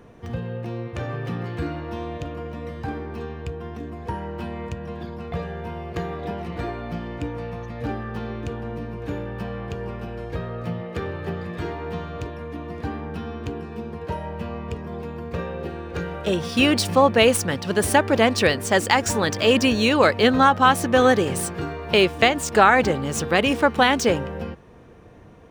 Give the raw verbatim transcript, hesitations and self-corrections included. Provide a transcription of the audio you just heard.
A huge full basement with a separate entrance has excellent A D U or in-law possibilities. A fenced garden is ready for planting.